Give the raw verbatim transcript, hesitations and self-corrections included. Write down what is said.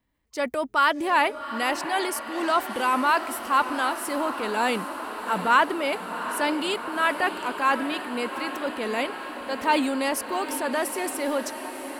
Chattopadhyay national school of ड्रामाक स्थापना सेहो कयलनि आ बादमे सङ्गीत नाटक अकादमीक नेतृत्व कयलनि तथा यूनेस्कोक सदस्य सेहो छथि।